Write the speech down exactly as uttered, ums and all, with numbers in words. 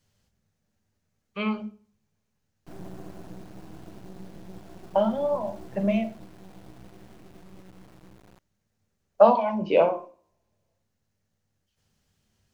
امم. اه تمام. اه عندي اه.